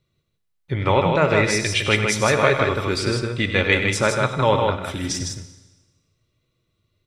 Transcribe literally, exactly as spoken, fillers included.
Im Norden Dares entspringen zwei weitere Flüsse, die in der Regenzeit nach Norden abfließen.